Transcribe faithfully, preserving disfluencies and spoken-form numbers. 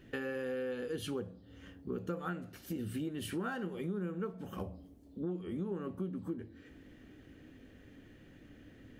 أسود. طبعا في نسوان وعيونهم نفخوا وعيونهم كده كده.